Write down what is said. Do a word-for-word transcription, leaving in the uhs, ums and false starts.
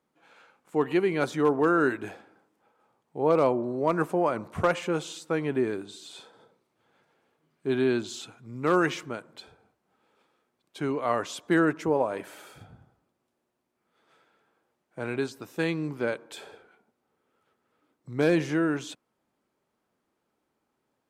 for giving us your word. What a wonderful and precious thing it is. It is nourishment to our spiritual life. And it is the thing that measures